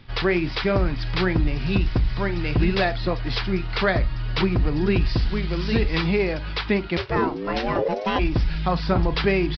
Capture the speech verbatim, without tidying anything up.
Raise guns, bring the heat, bring the heat. Relapse off the street crack, we release. We release. Sitting here thinking about my days, how summer babes